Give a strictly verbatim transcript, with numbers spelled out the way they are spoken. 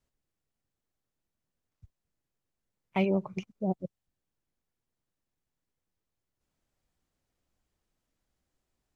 ايوه كنت لسه هقول-